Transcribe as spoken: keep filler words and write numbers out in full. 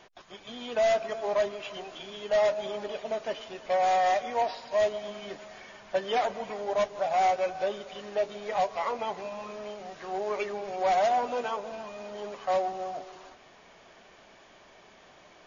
لإيلاف قريش إيلافهم رحلة الشتاء والصيف فليعبدوا رب هذا البيت الذي أطعمهم من جوع وآمنهم من خوف.